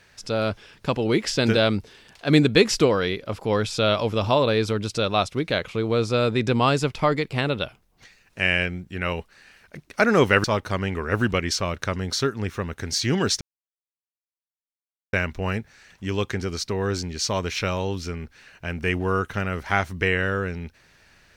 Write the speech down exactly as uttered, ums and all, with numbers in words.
A uh, couple of weeks, and um, I mean the big story, of course, uh, over the holidays, or just uh, last week actually, was uh, the demise of Target Canada. And you know, I, I don't know if everyone saw it coming or everybody saw it coming. Certainly, from a consumer st- standpoint, you look into the stores and you saw the shelves, and and they were kind of half bare, and